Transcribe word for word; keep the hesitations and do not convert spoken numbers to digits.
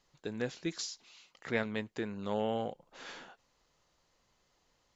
de Netflix realmente no,